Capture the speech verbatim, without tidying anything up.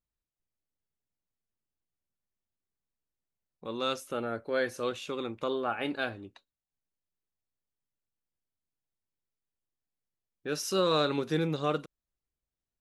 والله يا اسطى انا كويس اهو، الشغل مطلع عين اهلي. يا اسطى المدير النهارده